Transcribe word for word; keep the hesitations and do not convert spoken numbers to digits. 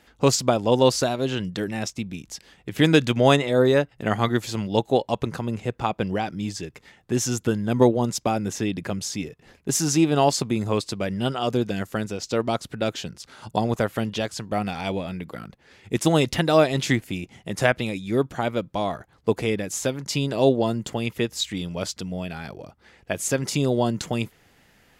hosted by Lolo Savage and Dirt Nasty Beats. If you're in the Des Moines area and are hungry for some local up-and-coming hip-hop and rap music, this is the number one spot in the city to come see it. This is even also being hosted by none other than our friends at Starbox Productions, along with our friend Jackson Brown at Iowa Underground. It's only a ten dollars entry fee, and it's happening at Your Private Bar, located at seventeen oh one twenty-fifth Street in West Des Moines, Iowa. That's seventeen oh one twenty-fifth